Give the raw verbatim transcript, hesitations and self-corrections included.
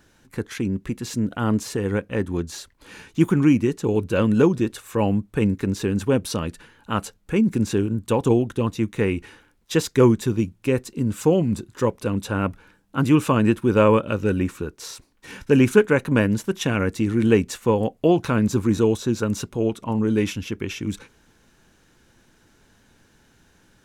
Katrine Peterson and Sarah Edwards. You can read it or download it from Pain Concern's website at pain concern dot org dot U K. Just go to the Get Informed drop-down tab and you'll find it with our other leaflets. The leaflet recommends the charity Relate for all kinds of resources and support on relationship issues.